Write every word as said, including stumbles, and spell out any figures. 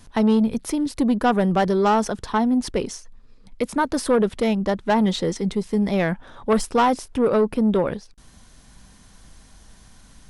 I mean, it seems to be governed by the laws of time and space. It's not the sort of thing that vanishes into thin air or slides through oaken doors.